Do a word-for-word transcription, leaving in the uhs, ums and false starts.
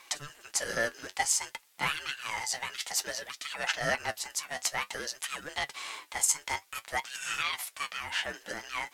Das sind deine, also wenn ich das mal so richtig überschlagen habe, sind es aber zweitausendvierhundert. Das sind dann etwa die Hälfte der Schimpeln, ja.